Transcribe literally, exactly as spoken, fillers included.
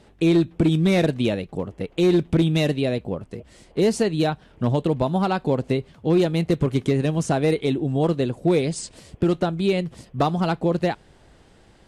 el primer día de corte, el primer día de corte. Ese día nosotros vamos a la corte, obviamente porque queremos saber el humor del juez, pero también vamos a la corte